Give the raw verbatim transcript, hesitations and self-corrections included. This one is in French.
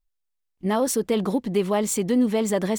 Naos Hotel Group dévoile ses deux nouvelles adresses